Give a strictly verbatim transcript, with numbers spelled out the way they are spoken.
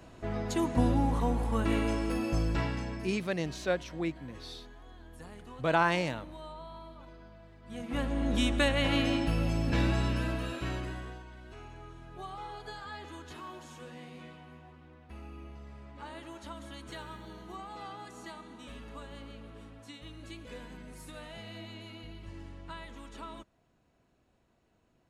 Even in such weakness, but I am.